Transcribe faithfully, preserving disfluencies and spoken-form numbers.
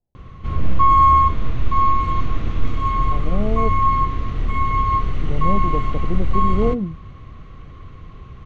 جماد جماد وبستخدمه كل يوم.